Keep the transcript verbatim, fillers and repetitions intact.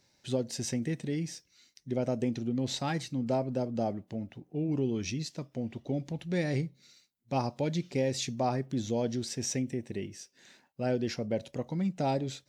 episódio sessenta e três, ele vai estar dentro do meu site no w w w ponto ourologista ponto com ponto b r barra podcast barra episódio sessenta e três. Lá eu deixo aberto para comentários